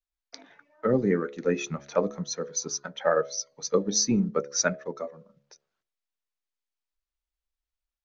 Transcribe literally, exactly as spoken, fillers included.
Earlier regulation of telecom services and tariffs was overseen by the central government.